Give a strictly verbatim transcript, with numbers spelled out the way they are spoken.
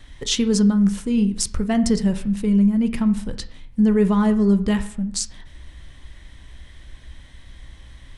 That she was among thieves prevented her from feeling any comfort in the revival of deference